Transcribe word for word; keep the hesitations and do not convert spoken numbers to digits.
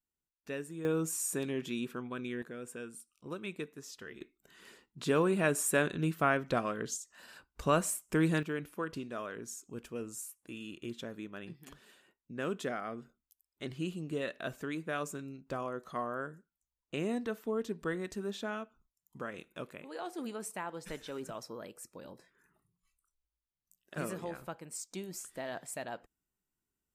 Desio Synergy from one year ago says, let me get this straight. Joey has seventy-five dollars plus three hundred fourteen dollars, which was the H I V money. Mm-hmm. No job, and he can get a three thousand dollars car and afford to bring it to the shop? Right, okay. We also, we've established that Joey's also, like, spoiled. He's oh, a whole yeah. fucking stew set up, set up.